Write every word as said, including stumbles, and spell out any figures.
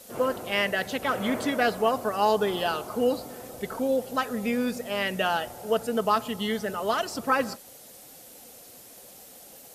Facebook, and uh, check out YouTube as well for all the uh, cool, the cool flight reviews and uh, what's in the box reviews, and a lot of surprises.